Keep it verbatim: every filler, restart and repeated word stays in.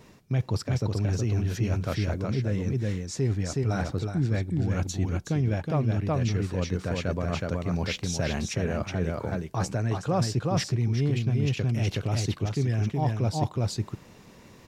Megkockáztatom, hogy az én fiatalságom idején, idején Sylvia Plath az Üvegbóra című könyve tanulni első fordításában adta ki most szerencsére a Helikon. Aztán egy klasszikus krimi, és nem is csak egy klasszikus krimi, hanem a klasszikus